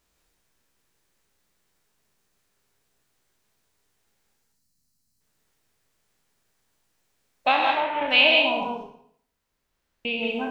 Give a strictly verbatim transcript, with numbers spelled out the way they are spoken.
Có nó nó lé không? Đi